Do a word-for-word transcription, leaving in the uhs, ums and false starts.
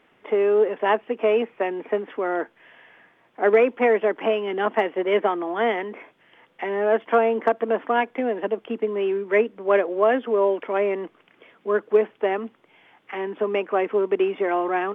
too. If that's the case, then since we're our ratepayers are paying enough as it is on the land, and let's try and cut them a slack too. Instead of keeping the rate what it was, we'll try and work with them, and so make life a little bit easier all around.